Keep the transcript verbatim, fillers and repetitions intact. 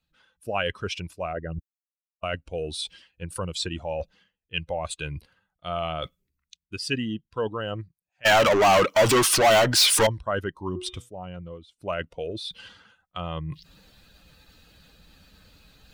fly a Christian flag on flagpoles in front of City Hall in Boston. Uh, the city program had allowed other flags from private groups to fly on those flagpoles. Um,